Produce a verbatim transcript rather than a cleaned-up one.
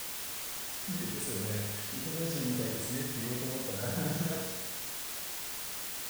ですよね。イントネーションみたいですねって言おうと思ったら